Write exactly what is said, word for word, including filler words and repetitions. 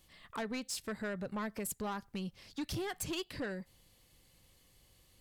I reached for her, but Marcus blocked me. You can't take her!